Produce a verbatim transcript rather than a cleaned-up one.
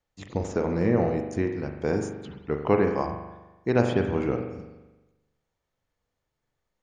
Les maladies concernées ont été la peste, le choléra et la fièvre jaune.